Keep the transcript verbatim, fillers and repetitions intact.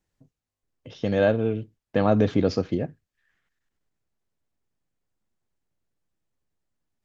generar temas de filosofía.